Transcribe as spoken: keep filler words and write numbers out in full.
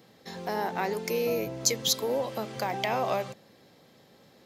आलू के चिप्स को काटा और